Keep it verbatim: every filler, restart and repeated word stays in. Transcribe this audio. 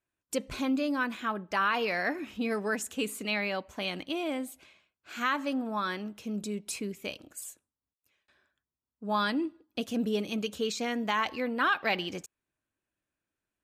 Depending on how dire your worst case scenario plan is, having one can do two things. One, it can be an indication that you're not ready to